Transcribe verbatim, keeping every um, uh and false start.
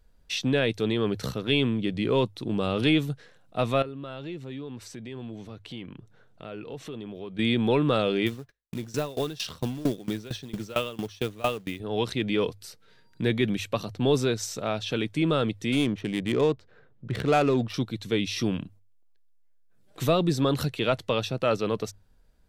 שני העיתונים המתחרים, ידיעות ומעריב, אבל מעריב היו המפסידים המובהקים. על עופר נמרודי, מול מעריב, נגזר עונש חמור מזה שנגזר על משה ורדי, עורך ידיעות. נגד משפחת מוזס, השליטים האמיתיים של ידיעות, בכלל לא הוגשו כתבי אישום. כבר בזמן חקירת פרשת האזנות